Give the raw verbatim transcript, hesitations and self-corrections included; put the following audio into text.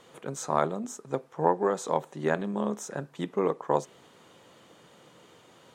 In silence, the progress of the animals and people across